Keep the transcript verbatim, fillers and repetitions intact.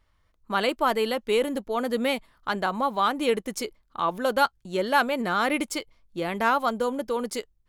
மலைப்பாதையில பேருந்து போனதுமே அந்த அம்மா வாந்தி எடுத்துச்சு, அவ்ளோ தான் எல்லாமே நாறிடுச்சு, ஏன்டா வந்தோம்னு தோணுச்சு.